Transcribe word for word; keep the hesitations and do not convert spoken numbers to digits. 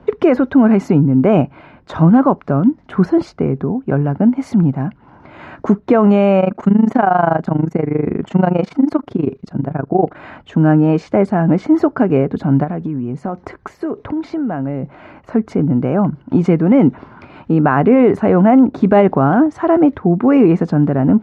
쉽게 소통을 할 수 있는데 전화가 없던 조선시대에도 연락은 했습니다. 국경의 군사 정세를 중앙에 신속히 전달하고 중앙의 시달사항을 신속하게 또 전달하기 위해서 특수 통신망을 설치했는데요. 이 제도는 이 말을 사용한 기발과 사람의 도보에 의해서 전달하는